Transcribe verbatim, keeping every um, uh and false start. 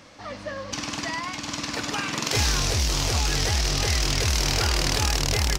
I'm so upset.